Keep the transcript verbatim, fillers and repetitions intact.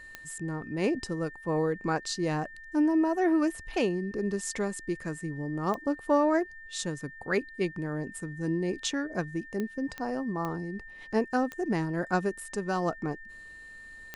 is not made to look forward much yet, and the mother who is pained and distressed because he will not look forward shows a great ignorance of the nature of the infantile mind and of the manner of its development.